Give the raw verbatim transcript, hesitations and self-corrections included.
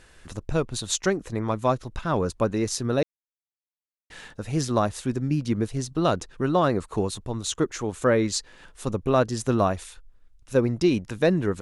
for the purpose of strengthening my vital powers by the assimilation of his life through the medium of his blood, relying of course upon the scriptural phrase, "For the blood is the life," though indeed the vendor of